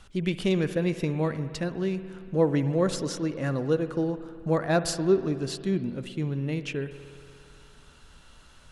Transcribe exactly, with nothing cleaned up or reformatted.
He became, if anything, more intently, more remorselessly analytical, more absolutely the student of human nature.